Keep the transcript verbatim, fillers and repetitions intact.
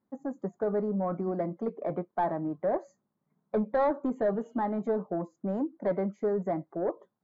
Services Discovery module and click Edit Parameters. Enter the Service Manager host name, credentials and port.